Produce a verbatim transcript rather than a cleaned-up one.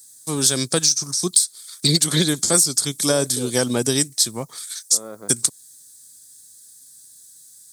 j'aime pas du tout le foot. Du coup, j'ai pas ce truc-là du Real Madrid, tu vois. Ouais, ouais.